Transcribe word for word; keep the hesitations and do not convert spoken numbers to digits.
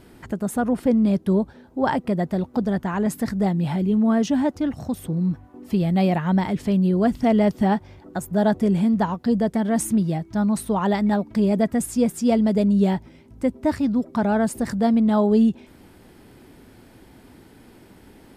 تحت تصرف الناتو، وأكدت القدرة على استخدامها لمواجهة الخصوم. في يناير عام ألفين وثلاثة أصدرت الهند عقيدة رسمية تنص على أن القيادة السياسية المدنية تتخذ قرار استخدام النووي